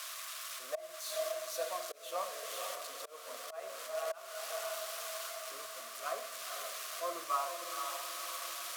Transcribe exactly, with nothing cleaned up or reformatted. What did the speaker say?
length second section is zero point five, zero point five, all over